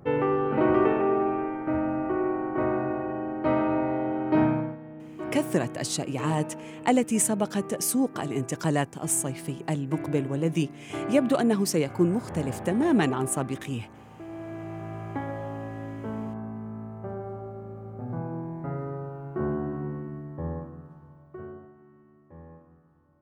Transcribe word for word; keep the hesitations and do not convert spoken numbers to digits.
كثرت الشائعات التي سبقت سوق الانتقالات الصيفي المقبل، والذي يبدو أنه سيكون مختلف تماماً عن سابقيه.